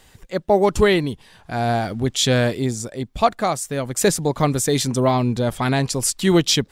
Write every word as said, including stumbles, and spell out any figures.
Epokotweni, uh, which uh, is a podcast there of accessible conversations around uh, financial stewardship.